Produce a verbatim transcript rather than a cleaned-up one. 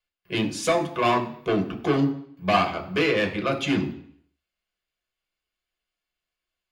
em soundcloud ponto com barra br latino.